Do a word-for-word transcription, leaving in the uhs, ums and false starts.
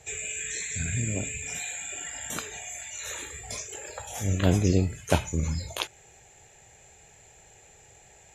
Đấy các bạn, đang đi lên cặp